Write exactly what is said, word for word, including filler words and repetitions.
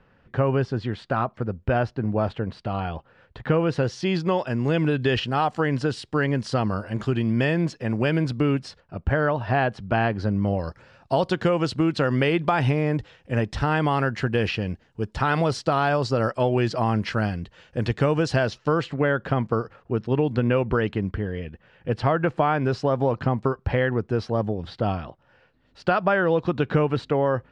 Tecovas is your stop for the best in Western style. Tecovas has seasonal and limited edition offerings this spring and summer, including men's and women's boots, apparel, hats, bags, and more. All Tecovas boots are made by hand in a time-honored tradition with timeless styles that are always on trend. And Tecovas has first wear comfort with little to no break-in period. It's hard to find this level of comfort paired with this level of style. Stop by your local Tecovas store